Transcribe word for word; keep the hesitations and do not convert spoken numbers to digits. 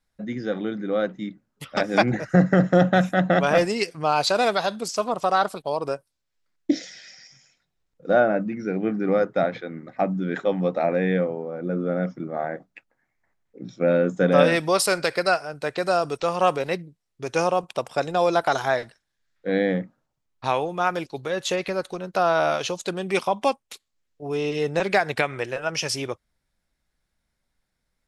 هديك زغلول دلوقتي عشان ما هي دي، ما عشان انا بحب السفر فانا عارف الحوار ده. لا انا هديك زغلول دلوقتي عشان حد بيخبط عليا ولازم اقفل معاه. فسلام. طيب بص، انت كده انت كده بتهرب يا نجم، بتهرب. طب خليني اقول لك على حاجه. ايه. هقوم اعمل كوبايه شاي كده، تكون انت شفت مين بيخبط، ونرجع نكمل لان انا مش هسيبك.